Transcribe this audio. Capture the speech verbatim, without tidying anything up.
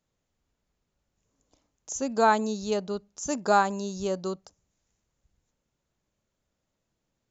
цыгане едут цыгане едут